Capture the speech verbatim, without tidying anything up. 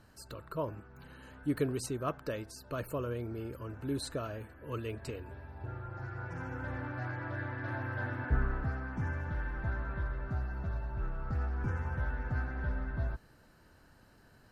dot com. You can receive updates by following me on Blue Sky or LinkedIn.